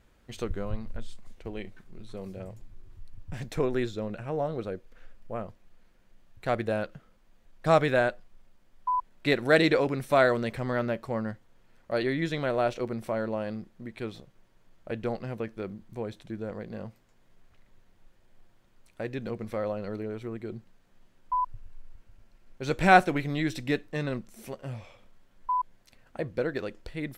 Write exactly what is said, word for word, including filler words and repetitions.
You're still going? I just totally zoned out. I totally zoned out. How long was I? Wow. Copy that. Copy that. Get ready to open fire when they come around that corner. Alright, you're using my last open fire line because I don't have like the voice to do that right now. I did an open fire line earlier. It was really good. There's a path that we can use to get in and... Fl oh. I better get like paid